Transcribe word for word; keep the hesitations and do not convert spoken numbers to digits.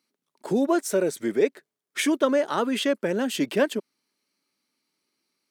ખૂબ જ સરસ વિવેક! શું તમે આ વિશે પહેલાં શીખ્યા છો?